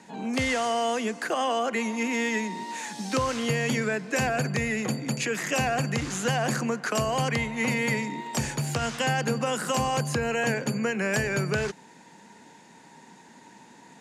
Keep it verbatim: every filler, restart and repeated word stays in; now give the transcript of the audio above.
نیای کاری دنیای و دردی که خردی زخم کاری فقط به خاطر منه.